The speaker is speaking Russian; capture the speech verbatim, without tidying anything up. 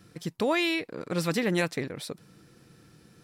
Китой разводили они ротвейлеров.